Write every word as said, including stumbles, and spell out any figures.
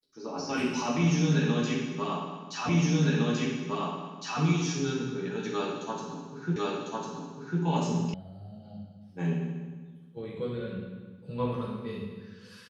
그래서 아스팔이 밥이 주는 에너지보다 잠이 주는 에너지보다 잠이 주는 그 에너지가 저한테 더 크가 저한테 더 클 것 같은 느낌. 어. 네. 어 이거는 공감을 하는 게